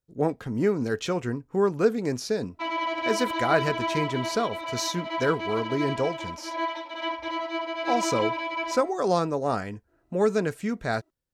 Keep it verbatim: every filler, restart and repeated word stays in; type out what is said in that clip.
won't commune their children who are living in sin, as if God had to change himself to suit their worldly indulgence. Also, somewhere along the line, more than a few pastors